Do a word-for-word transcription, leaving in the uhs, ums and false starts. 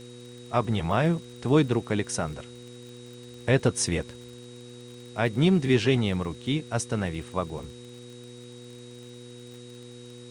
Обнимаю, твой друг Александр. Этот цвет. Одним движением руки остановив вагон.